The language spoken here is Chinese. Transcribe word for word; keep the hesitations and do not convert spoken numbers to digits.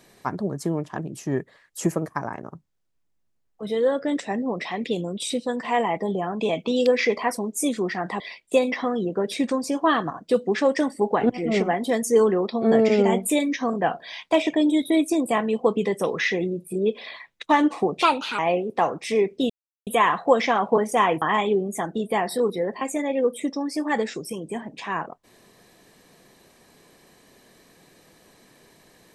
传统的金融产品去区分开来呢？我觉得跟传统产品能区分开来的两点，第一个是它从技术上它坚称一个去中心化嘛，就不受政府管制，嗯、是完全自由流通的，嗯、这是它坚称的。但是根据最近加密货币的走势以及川普站台导致币价或上或下，妨碍又影响币价，所以我觉得它现在这个去中心化的属性已经很差了。